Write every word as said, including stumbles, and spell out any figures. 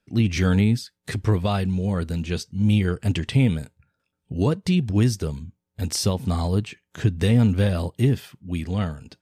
Lead Journeys could provide more than just mere entertainment. What deep wisdom and self-knowledge could they unveil if we learned?